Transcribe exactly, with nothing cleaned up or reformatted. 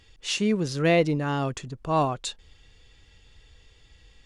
She was ready now to depart.